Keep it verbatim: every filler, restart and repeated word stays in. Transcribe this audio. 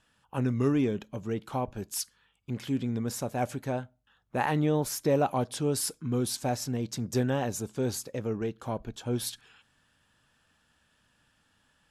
on a myriad of red carpets, including the Miss South Africa, the annual Stella Artois Most Fascinating Dinner as the first ever red carpet host,